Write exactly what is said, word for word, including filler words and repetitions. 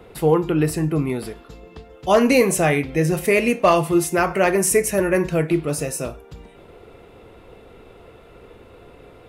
phone to listen to music. On the inside, there's a fairly powerful Snapdragon six thirty processor.